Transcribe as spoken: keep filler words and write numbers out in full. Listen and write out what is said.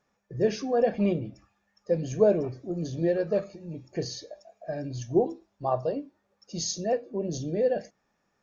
D acu ara k-nini, tamezwarut ur nezmir ad ak-nekkes anezgum maḍi, tis snat ur nezmir ad k-